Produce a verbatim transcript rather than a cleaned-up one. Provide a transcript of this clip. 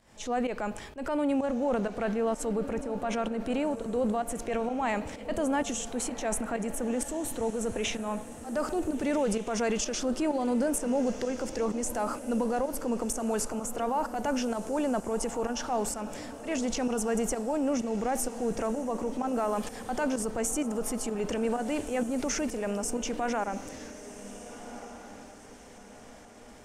человека. Накануне мэр города продлил особый противопожарный период до двадцать первого мая. Это значит, что сейчас находиться в лесу строго запрещено. Отдохнуть на природе и пожарить шашлыки улан-удэнцы могут только в трех местах – на Богородском и Комсомольском островах, а также на поле напротив Оранж-хауса. Прежде чем разводить огонь, нужно убрать сухую траву вокруг мангала, а также запастись двадцатью литрами воды и огнетушителем на случай пожара.